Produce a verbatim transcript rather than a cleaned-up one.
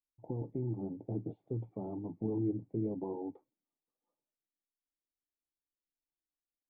Rockwell, England at the stud farm of William Theobald.